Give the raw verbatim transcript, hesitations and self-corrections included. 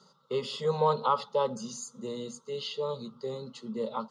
A few months after this, the station returned to the active.